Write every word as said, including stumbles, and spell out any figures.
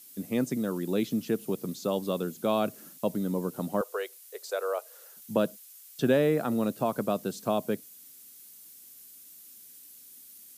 enhancing their relationships with themselves, others, God, helping them overcome heartbreak, et cetera. But today I'm going to talk about this topic